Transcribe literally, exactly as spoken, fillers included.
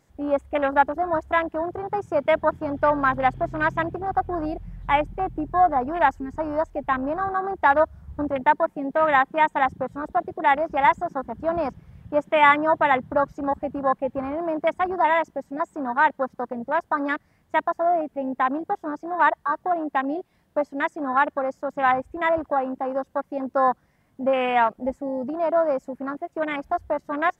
Y es que los datos demuestran que un treinta y siete por ciento más de las personas han tenido que acudir a este tipo de ayudas, unas ayudas que también han aumentado un treinta por ciento gracias a las personas particulares y a las asociaciones. Y este año, para el próximo objetivo que tienen en mente es ayudar a las personas sin hogar, puesto que en toda España se ha pasado de treinta mil personas sin hogar a cuarenta mil personas sin hogar. Por eso se va a destinar el cuarenta y dos por ciento de, de su dinero, de su financiación a estas personas,